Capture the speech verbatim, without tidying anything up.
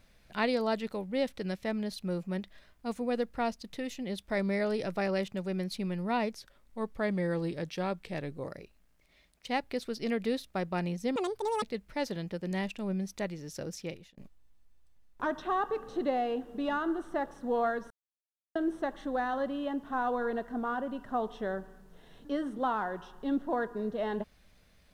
ideological rift in the feminist movement over whether prostitution is primarily a violation of women's human rights or primarily a job category. Chapkus was introduced by Bonnie Zimmerman, elected president of the National Women's Studies Association. Our topic today, Beyond the Sex Wars, Sexuality and Power in a Commodity Culture, is large, important, and